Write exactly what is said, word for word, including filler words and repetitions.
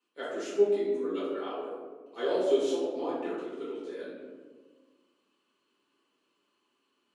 After smoking for another hour, I also salt my dirty little den.